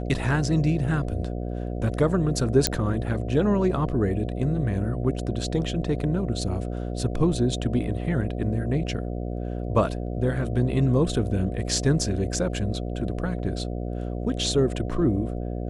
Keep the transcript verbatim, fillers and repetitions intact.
It has indeed happened that governments of this kind have generally operated in the manner which the distinction taken notice of supposes to be inherent in their nature. But there have been in most of them extensive exceptions to the practice, which serve to prove